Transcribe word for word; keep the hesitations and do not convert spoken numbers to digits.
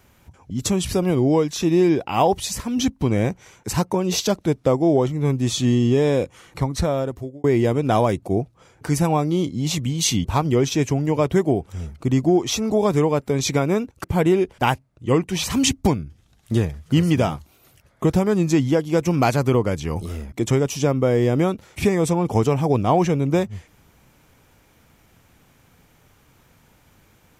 이천십삼 년 오월 칠일 아홉 시 삼십 분에 사건이 시작됐다고 워싱턴 디씨의 경찰의 보고에 의하면 나와 있고 그 상황이 이십이 시 밤 열 시에 종료가 되고 음. 그리고 신고가 들어갔던 시간은 팔 일 낮 열두 시 삼십 분입니다. 예, 그렇다면 이제 이야기가 좀 맞아 들어가죠. 예. 저희가 취재한 바에 의하면 피해 여성은 거절하고 나오셨는데 음.